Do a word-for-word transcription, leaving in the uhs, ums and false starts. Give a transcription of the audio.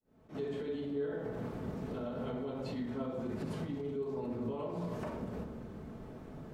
Get ready here. Uh, I want to have the three windows on the bottom.